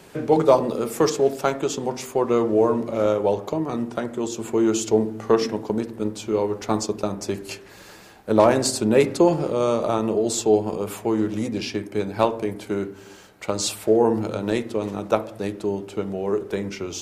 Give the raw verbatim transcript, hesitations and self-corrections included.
Bogdan, first of all, thank you so much for the warm uh, welcome, and thank you also for your strong personal commitment to our transatlantic alliance, to NATO, uh, and also uh, for your leadership in helping to transform uh, NATO and adapt NATO to a more dangerous